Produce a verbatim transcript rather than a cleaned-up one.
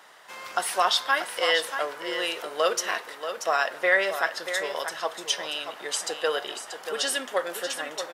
A slush pipe is a really low-tech but very effective tool to help you train your stability, which is important for trying to